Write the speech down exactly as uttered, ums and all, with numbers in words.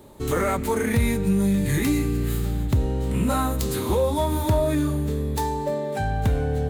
Прапор рідний грів над головою,